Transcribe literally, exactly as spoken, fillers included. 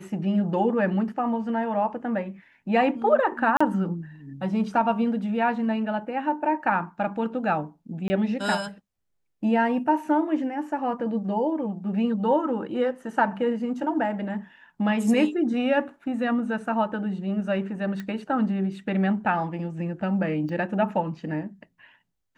esse vinho Douro é muito famoso na Europa também. E aí, por acaso, a gente estava vindo de viagem da Inglaterra para cá, para Portugal. Viemos de cá. Ah, E aí passamos nessa rota do Douro, do vinho Douro, e você sabe que a gente não bebe, né? Mas sim. nesse dia fizemos essa rota dos vinhos, aí fizemos questão de experimentar um vinhozinho também, direto da fonte, né?